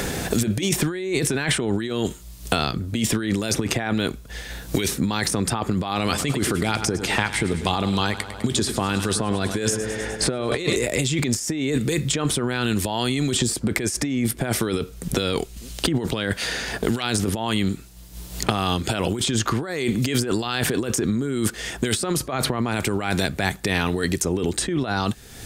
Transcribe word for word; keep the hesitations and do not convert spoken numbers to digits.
The B three, it's an actual real uh, B three Leslie cabinet with mics on top and bottom. I think we forgot to capture the bottom mic, which is fine for a song like this. So it, as you can see, it, it jumps around in volume, which is because Steve Peffer, the, the keyboard player, rides the volume um, pedal, which is great. Gives it life. It lets it move. There's some spots where I might have to ride that back down where it gets a little too loud.